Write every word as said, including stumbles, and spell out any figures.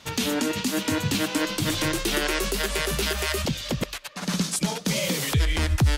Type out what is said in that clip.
Smoke weed every day.